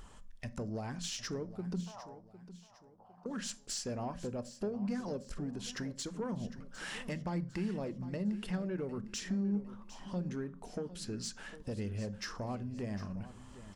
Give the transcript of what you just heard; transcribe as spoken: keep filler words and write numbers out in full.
At the last stroke of the horse set off at a full gallop through the streets of Rome, and by daylight men counted over two hundred corpses that it had trodden down.